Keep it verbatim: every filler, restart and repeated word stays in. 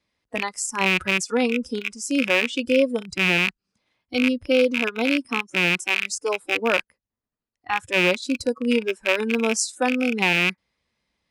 The next time Prince Ring came to see her, she gave them to him, and he paid her many compliments on her skillful work, after which he took leave of her in the most friendly manner.